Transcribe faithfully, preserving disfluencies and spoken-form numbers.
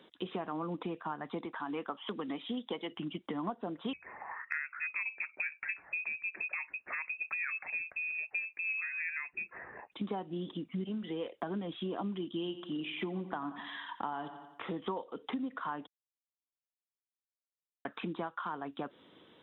Isiarang walung te kala jeti thale kap subana shi kya je tingji tönga chamchi tinja di ki gyurim re tagna shi amrige ki shung tang a thezo thumi kha tinja khala kya